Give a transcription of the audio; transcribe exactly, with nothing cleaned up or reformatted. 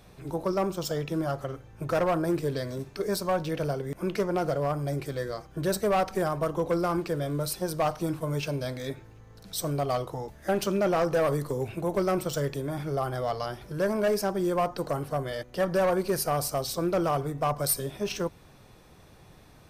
Gokuldham society में आकर गरबा नहीं खेलेंगी तो इस बार जेठालाल भी उनके बिना गरबा नहीं खेलेगा, जिसके बाद के यहाँ पर गोकुलधाम के मेंबर्स इस बात की इन्फॉर्मेशन देंगे सुंदरलाल को एंड सुंदरलाल देवाभी को गोकुलधाम सोसाइटी में लाने वाला है। लेकिन गाइस यहाँ पे ये बात तो कंफर्म है कि अब देवाभी के साथ साथ सुंदरलाल भी वापस से इस शो